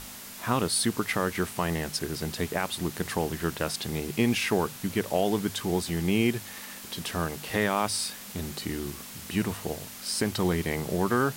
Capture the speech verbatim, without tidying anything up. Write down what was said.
How to supercharge your finances and take absolute control of your destiny. In short, you get all of the tools you need to turn chaos into beautiful, scintillating order